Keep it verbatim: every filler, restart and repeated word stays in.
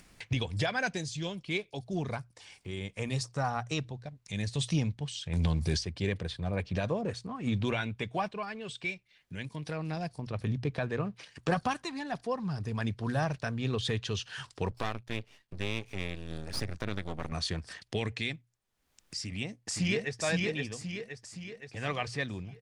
Digo, llama la atención que ocurra eh, en esta época, en estos tiempos, en donde se quiere presionar a alquiladores, ¿no? Y durante cuatro años que no encontraron nada contra Felipe Calderón. Pero aparte, vean la forma de manipular también los hechos por parte del secretario de Gobernación. Porque, si bien sí, está detenido, sí, sí, sí, Genaro García Luna,